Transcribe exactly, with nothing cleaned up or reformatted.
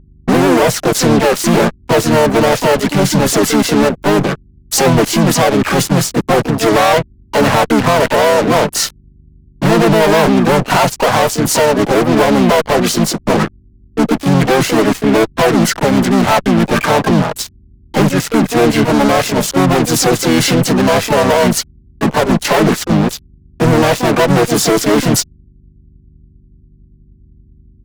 Lily asked Betsy Garcia, president of the National Education Association, went further, saying that she was having Christmas the fourth of July and Happy Hanukkah all at once. Nevertheless, alone, the bill passed the House and Senate with overwhelming bipartisan support, with the key negotiators from both parties claiming to be happy with their compromise. Age groups ranging from the National School Boards Association to the National Alliance for Public Charter Schools and the National Governors Associations